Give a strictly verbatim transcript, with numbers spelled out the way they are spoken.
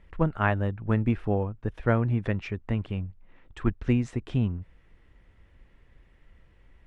one eyelid when before the throne he ventured thinking 'twould please the king.